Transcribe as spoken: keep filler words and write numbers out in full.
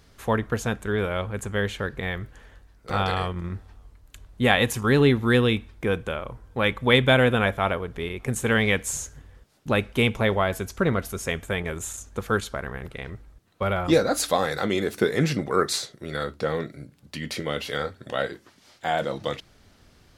forty percent through though. It's a very short game. Okay. Um, yeah, it's really, really good though. Like way better than I thought it would be, considering it's like gameplay wise, it's pretty much the same thing as the first Spider-Man game. But um, yeah, that's fine. I mean, if the engine works, you know, don't do too much. You know, why add a bunch?